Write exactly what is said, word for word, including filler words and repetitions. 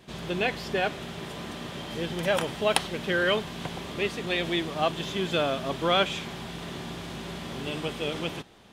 The next step is we have a flux material. Basically, we I'll just use a, a brush, and then with the with the